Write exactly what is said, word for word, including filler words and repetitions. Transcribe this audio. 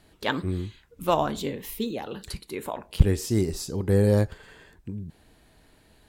mm. var ju fel, tyckte ju folk. Precis, och det